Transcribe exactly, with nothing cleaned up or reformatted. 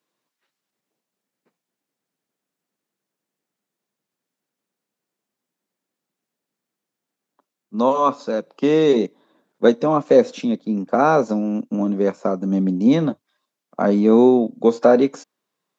Nossa, é porque vai ter uma festinha aqui em casa, um, um aniversário da minha menina. Aí eu gostaria que